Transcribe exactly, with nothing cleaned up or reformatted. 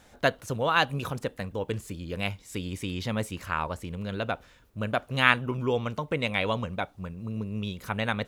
แต่สมมติว่าอาจจะมีคอนเซปต์แต่งตัวเป็นสียังไงสีสีใช่ไหมสีขาวกับสีน้ำเงินแล้วแบบเหมือนแบบงานรวมๆมันต้องเป็นยังไงว่าเหมือนแบบเหมือนมึงมึงมีคำแนะนำไหม